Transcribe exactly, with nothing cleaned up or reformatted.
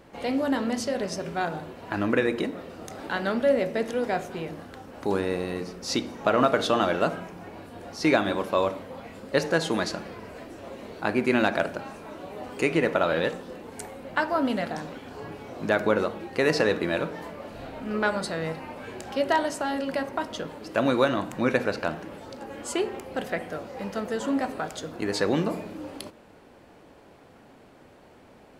Tengo una mesa reservada. ¿A nombre de quién? A nombre de Pedro García. Pues sí, para una persona, ¿verdad? Sígame, por favor. Esta es su mesa. Aquí tiene la carta. ¿Qué quiere para beber? Agua mineral. De acuerdo. Quédese de primero. Vamos a ver. ¿Qué tal está el gazpacho? Está muy bueno, muy refrescante. Sí, perfecto. Entonces un gazpacho. ¿Y de segundo?